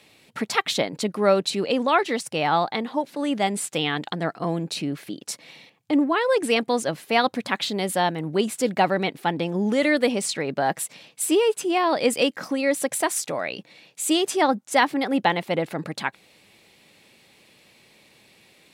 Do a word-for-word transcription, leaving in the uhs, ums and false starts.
protection to grow to a larger scale and hopefully then stand on their own two feet. And while examples of failed protectionism and wasted government funding litter the history books, C A T L is a clear success story. C A T L definitely benefited from protection.